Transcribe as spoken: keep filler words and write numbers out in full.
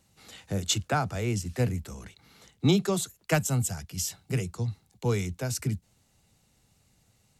eh, città, paesi, territori. Nikos Kazantzakis, greco, poeta, scrittore,